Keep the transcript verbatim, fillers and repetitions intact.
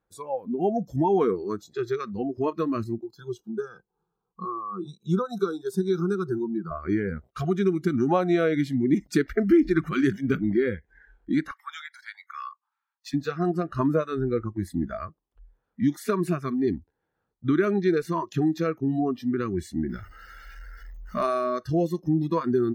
너무 고마워요. 진짜 제가 너무 고맙다는 말씀을 꼭 드리고 싶은데, 어, 이, 이러니까 이제 세계가 한 해가 된 겁니다. 예. 가보지는 못한 루마니아에 계신 분이 제 팬페이지를 관리해준다는 게, 이게 다 번역이 또 되니까, 진짜 항상 감사하다는 생각을 갖고 있습니다. 육삼사삼 님, 노량진에서 경찰 공무원 준비를 하고 있습니다. 아, 더워서 공부도 안 되는,